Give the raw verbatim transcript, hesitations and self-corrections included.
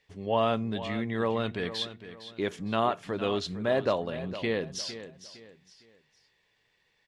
won the Junior Olympics if not for those medaling kids.